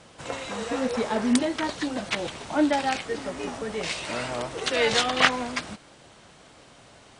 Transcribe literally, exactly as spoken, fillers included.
Okay, I've been measuring for under that place of the body. Uh-huh. So you don't